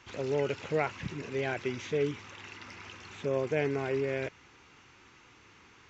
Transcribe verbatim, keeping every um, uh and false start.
a load of crap into the R D C. So then I uh,